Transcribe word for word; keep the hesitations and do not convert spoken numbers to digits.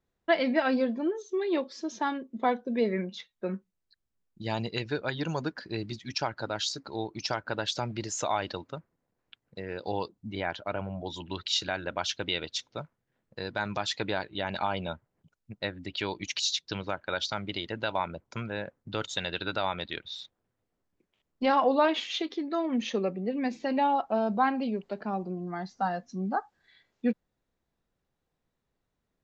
Ha, evi ayırdınız mı yoksa sen farklı bir eve mi çıktın? Yani evi ayırmadık. Ee, biz üç arkadaştık. O üç arkadaştan birisi ayrıldı. Ee, o diğer aramın bozulduğu kişilerle başka bir eve çıktı. Ee, ben başka bir yani aynı evdeki o üç kişi çıktığımız arkadaştan biriyle devam ettim ve dört senedir de devam ediyoruz. Ya olay şu şekilde olmuş olabilir. Mesela e, ben de yurtta kaldım üniversite hayatımda.